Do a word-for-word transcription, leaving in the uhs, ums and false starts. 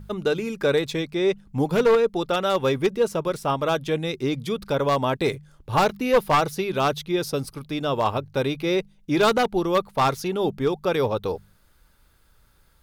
દલીલ કરે છે કે મુઘલોએ પોતાના વૈવિધ્યસભર સામ્રાજ્યને એકજૂથ કરવા માટે ભારતીય ફારસી રાજકીય સંસ્કૃતિના વાહક તરીકે ઇરાદાપૂર્વક ફારસીનો ઉપયોગ કર્યો હતો.